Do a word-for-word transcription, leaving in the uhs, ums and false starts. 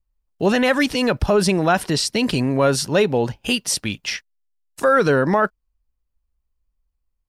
Well, then everything opposing leftist thinking was labeled hate speech. Further, Mark